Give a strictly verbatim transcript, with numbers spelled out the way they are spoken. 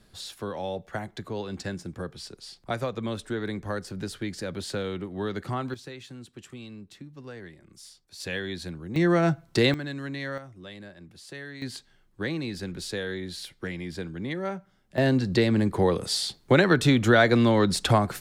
for all practical intents and purposes. I thought the most riveting parts of this week's episode were the conversations between two Valyrians, Viserys and Rhaenyra, Daemon and Rhaenyra, Laena and Viserys, Rhaenys and Viserys, Rhaenys and Rhaenyra, and Daemon and Corlys. Whenever two dragon lords talk